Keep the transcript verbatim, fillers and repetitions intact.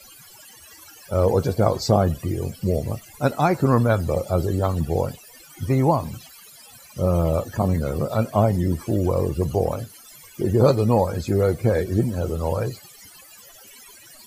uh, or just outside Deal, warmer. And I can remember as a young boy V ones uh, coming over, and I knew full well as a boy, if you heard the noise, you're okay. If you didn't hear the noise,